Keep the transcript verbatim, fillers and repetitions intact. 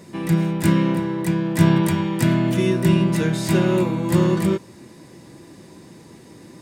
Feelings are so over.